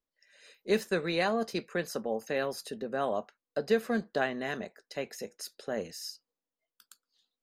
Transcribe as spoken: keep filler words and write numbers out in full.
If the reality principle fails to develop, a different dynamic takes its place.